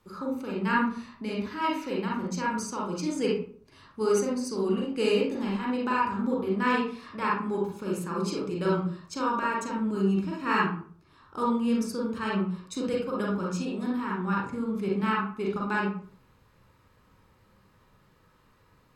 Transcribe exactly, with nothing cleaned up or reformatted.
không phẩy năm đến hai phẩy năm phần trăm so với trước dịch, với doanh số lũy kế từ ngày hai mươi ba tháng một đến nay đạt một phẩy sáu triệu tỷ đồng cho ba trăm mười nghìn khách hàng. Ông Nghiêm Xuân Thành, Chủ tịch Hội đồng Quản trị Ngân hàng Ngoại thương Việt Nam Vietcombank